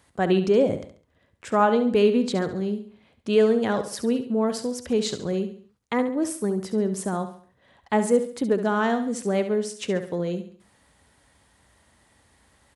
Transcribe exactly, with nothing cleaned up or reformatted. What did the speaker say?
But he did, trotting baby gently, dealing out sweet morsels patiently, and whistling to himself, as if to beguile his labors cheerfully.